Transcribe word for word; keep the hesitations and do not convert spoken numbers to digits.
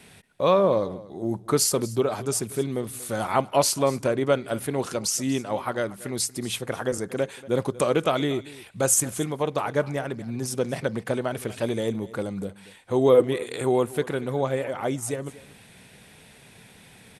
اه، والقصه بتدور احداث الفيلم في عام اصلا تقريبا ألفين وخمسين او حاجه ألفين وستين، مش فاكر حاجه زي كده، ده انا كنت قريت عليه. بس الفيلم برضه عجبني، يعني بالنسبه ان احنا بنتكلم يعني في الخيال العلمي والكلام ده. هو مي- هو الفكره ان هو هي عايز يعمل